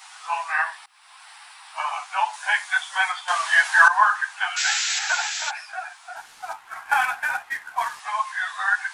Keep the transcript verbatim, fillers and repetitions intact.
Hello there. Uh, don't take this medicine if you're allergic to it. How the hell you gonna know if you're allergic?